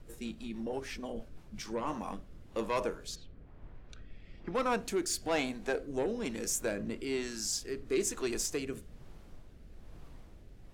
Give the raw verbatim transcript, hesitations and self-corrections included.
the emotional drama of others. He went on to explain that loneliness then is basically a state of